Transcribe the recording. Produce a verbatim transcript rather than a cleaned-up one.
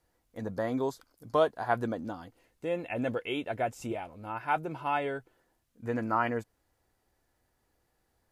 in the Bengals, but I have them at nine. Then at number eight, I got Seattle. Now I have them higher than the Niners.